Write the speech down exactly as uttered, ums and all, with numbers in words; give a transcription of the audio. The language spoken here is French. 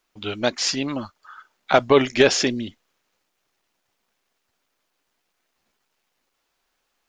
de Maxime Abolgassemi.